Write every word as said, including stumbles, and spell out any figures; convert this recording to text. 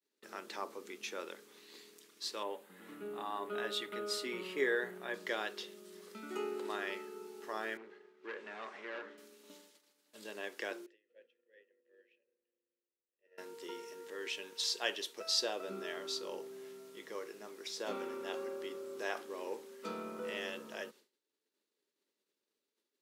on top of each other. So um, as you can see here, I've got my prime written out here, and then I've got the retrograde inversion and the inversion. I just put seven there, so you go to number seven and that would be that row, and I